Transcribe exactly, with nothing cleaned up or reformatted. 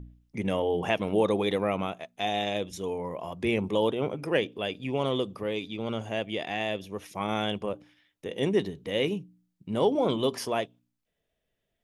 you know, having water weight around my abs or uh, being bloated. uh, Great. Like you want to look great. You want to have your abs refined. But at the end of the day, no one looks like